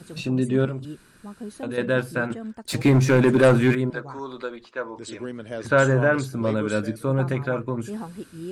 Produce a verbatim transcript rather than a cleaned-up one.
Şimdi diyorum müsaade edersen çıkayım şöyle biraz yürüyeyim de Kuğulu'da bir kitap okuyayım. Müsaade eder misin bana birazcık? Sonra tekrar konuşuruz.